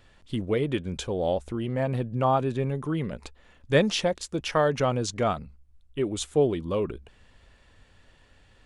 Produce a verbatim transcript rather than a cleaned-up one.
He waited until all three men had nodded in agreement, then checked the charge on his gun. It was fully loaded.